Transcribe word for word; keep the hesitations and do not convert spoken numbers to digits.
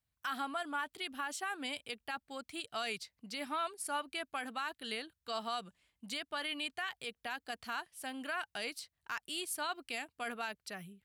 आ हमर मातृभाषामे एकटा पोथी अछि जे हम सबकेँ पढ़बाक लेल कहब जे परिणीता एकटा कथा सङ्ग्रह अछि आ ई सबकेँ पढ़बाक चाही।